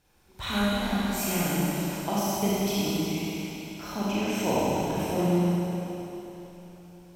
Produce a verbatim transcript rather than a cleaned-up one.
Pawb iawn, os bydd ti, codi'r ffôn a ffonio.